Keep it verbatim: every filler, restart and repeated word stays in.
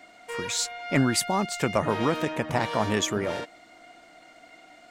in response to the horrific attack on Israel.